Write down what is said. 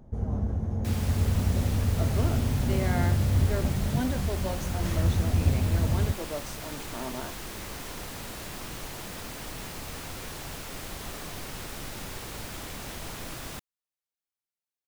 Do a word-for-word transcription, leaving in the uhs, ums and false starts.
a book. They are they're wonderful books on emotional eating. They're wonderful books on trauma.